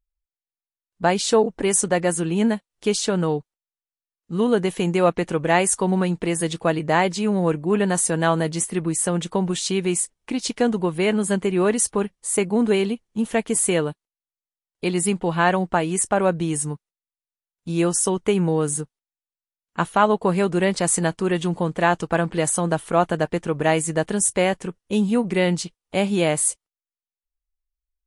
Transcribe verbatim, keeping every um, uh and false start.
Baixou o preço da gasolina? Questionou. Lula defendeu a Petrobras como uma empresa de qualidade e um orgulho nacional na distribuição de combustíveis, criticando governos anteriores por, segundo ele, enfraquecê-la. Eles empurraram o país para o abismo. E eu sou teimoso. A fala ocorreu durante a assinatura de um contrato para ampliação da frota da Petrobras e da Transpetro, em Rio Grande, R S